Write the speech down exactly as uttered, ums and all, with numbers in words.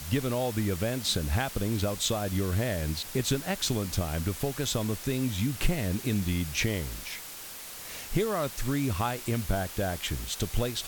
Given all the events and happenings outside your hands, it's an excellent time to focus on the things you can indeed change. Here are three high-impact actions to place